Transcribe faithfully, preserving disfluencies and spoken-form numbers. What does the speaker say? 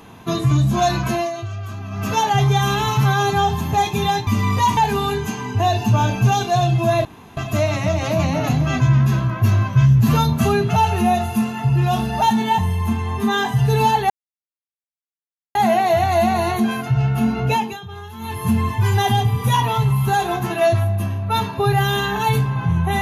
con su suerte, para ya no seguirán Perú el pacto de muerte. Son culpables los padres más crueles que jamás merecieron ser hombres, van por ahí